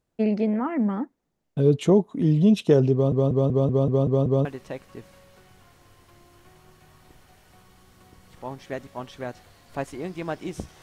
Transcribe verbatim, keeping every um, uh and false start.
İlgin var mı? Evet, çok ilginç geldi ben ben ben ben ben ben ben ben. Detective. Ich brauche ein Schwert, ich brauche ein Schwert. Falls hier irgendjemand ist,